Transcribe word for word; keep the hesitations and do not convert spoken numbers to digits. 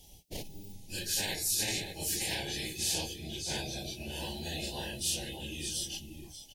The exact shape of the cavity is self-independent on how many lamps are used.